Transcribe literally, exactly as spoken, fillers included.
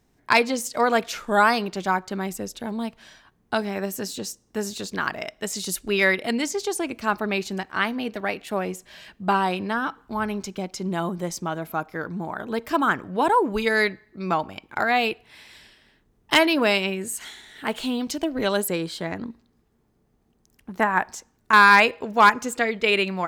I just, or like trying to talk to my sister. I'm like, okay, this is just, this is just not it. This is just weird. And this is just like a confirmation that I made the right choice by not wanting to get to know this motherfucker more. Like, come on, what a weird moment. All right. Anyways, I came to the realization that I want to start dating more.